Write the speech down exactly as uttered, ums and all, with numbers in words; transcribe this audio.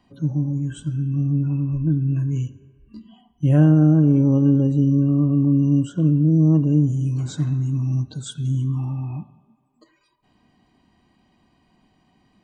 يصلون على النبي يا أيها الذين آمنوا صلوا عليه وسلموا تسليما